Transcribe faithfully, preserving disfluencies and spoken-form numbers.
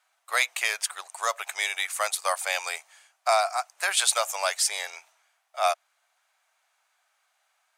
great kids, grew, grew up in the community, friends with our family. Uh, I, there's just nothing like seeing uh,